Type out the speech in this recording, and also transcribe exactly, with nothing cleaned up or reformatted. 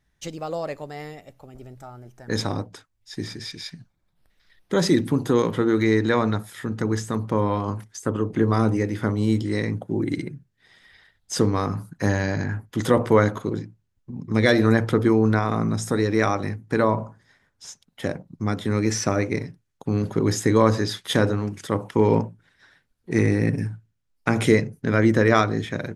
c'è di valore come è e come diventa nel tempo. Esatto, sì, sì, sì, sì. Però sì, il punto proprio che Leon affronta questa un po' questa problematica di famiglie in cui, insomma, eh, purtroppo, ecco, magari non è proprio una, una storia reale, però, s- cioè, immagino che sai che comunque queste cose succedono purtroppo eh, anche nella vita reale, cioè,